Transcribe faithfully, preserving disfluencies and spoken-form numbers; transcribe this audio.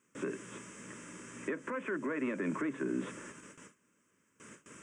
If pressure gradient increases,